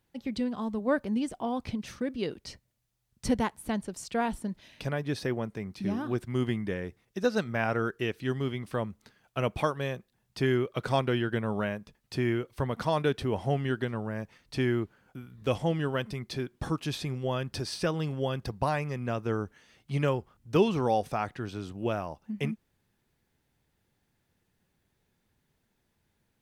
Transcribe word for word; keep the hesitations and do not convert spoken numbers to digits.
like you're doing all the work, and these all contribute to that sense of stress. And can I just say one thing too, yeah. with moving day, it doesn't matter if you're moving from an apartment to a condo you're going to rent, to from a condo to a home you're going to rent, to the home you're renting, to purchasing one, to selling one, to buying another. You know, those are all factors as well. Mm-hmm. And